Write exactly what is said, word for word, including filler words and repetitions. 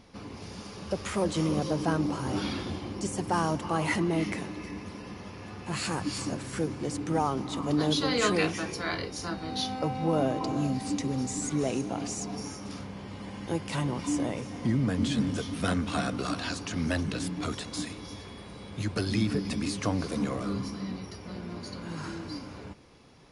The progeny of a vampire, disavowed by her maker. Perhaps a fruitless branch of a noble tree. I'm sure you'll get better at it, Savage. A word used to enslave us. I cannot say. You mentioned that vampire blood has tremendous potency. You believe it to be stronger than your own?